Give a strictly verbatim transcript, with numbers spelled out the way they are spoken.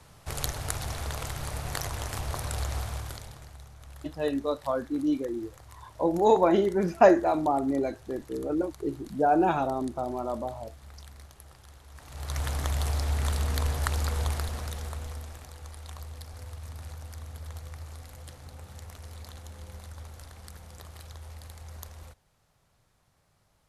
था, इनको अथॉरिटी दी गई है और वो वहीं पे भाई साहब मारने लगते थे। मतलब जाना हराम था हमारा बाहर।